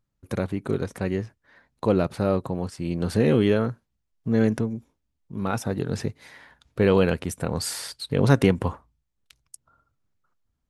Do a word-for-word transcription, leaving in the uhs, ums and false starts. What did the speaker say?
el tráfico de las calles colapsado como si, no sé, hubiera un evento masa, yo no sé. Pero bueno, aquí estamos. Llegamos a tiempo.